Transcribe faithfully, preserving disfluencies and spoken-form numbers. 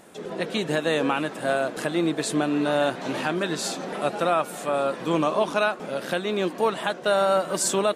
أكيد هذا معناتها خليني باش ما نحملش أطراف دون أخرى، خليني نقول حتى السلطات